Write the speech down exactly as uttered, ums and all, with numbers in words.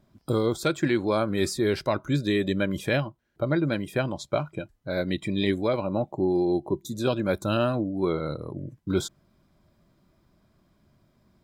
Euh, ça, tu les vois, mais c'est, je parle plus des, des mammifères. Pas mal de mammifères dans ce parc, euh, mais tu ne les vois vraiment qu'aux, qu'aux petites heures du matin ou, euh, ou le